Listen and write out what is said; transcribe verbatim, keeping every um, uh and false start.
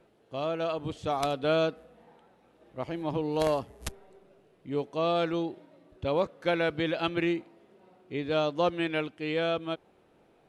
قال أبو السعادات رحمه الله: يقال توكل بالأمر إذا ضمن القيام